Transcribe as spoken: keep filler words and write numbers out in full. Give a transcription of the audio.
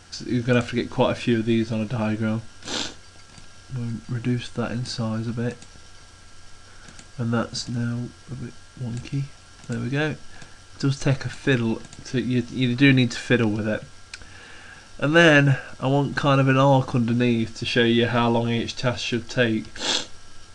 So you're going to have to get quite a few of these on a diagram. We'll reduce that in size a bit. And that's now a bit wonky. There we go. It does take a fiddle. To, you, you do need to fiddle with it. And then I want kind of an arc underneath to show you how long each task should take.